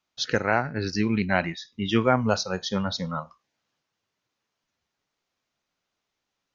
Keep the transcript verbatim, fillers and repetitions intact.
esquerrà es diu Linares i juga amb la selecció nacional.